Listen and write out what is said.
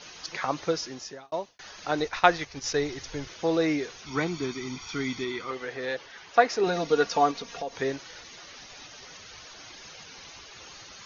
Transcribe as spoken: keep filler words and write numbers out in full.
campus in Seattle, and it, as you can see, it's been fully rendered in three D over here. It takes a little bit of time to pop in.